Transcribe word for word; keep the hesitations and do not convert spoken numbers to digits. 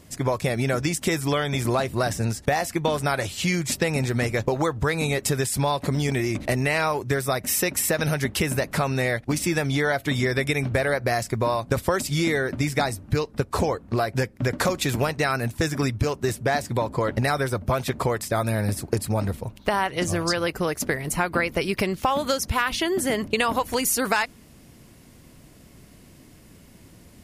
basketball camp. You know, these kids learn these life lessons. Basketball is not a huge thing in Jamaica, but we're bringing it to this small community. And now there's like six, seven hundred kids that come there. We see them year after year. They're getting better at basketball. The first year, these guys built the court. Like the, the coaches went down and physically built this basketball court. And now there's a bunch of courts down there, and it's it's wonderful. That is awesome. A really cool experience. How great that you can follow those passions and, you know, hopefully survive.